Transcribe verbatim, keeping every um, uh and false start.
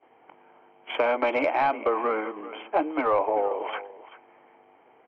So many amber rooms and mirror halls.